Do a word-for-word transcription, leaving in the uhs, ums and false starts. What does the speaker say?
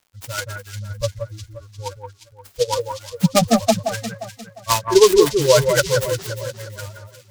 It was really cool. I think